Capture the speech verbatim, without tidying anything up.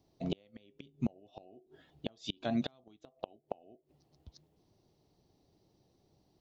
嘢未必冇好，有時更加會執到寶